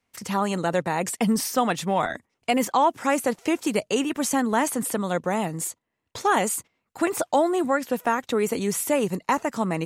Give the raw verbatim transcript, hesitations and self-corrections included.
Italian leather bags, and so much more. And is all priced at fifty to eighty percent less than similar brands. Plus, Quince only works with factories that use safe and ethical manufacturing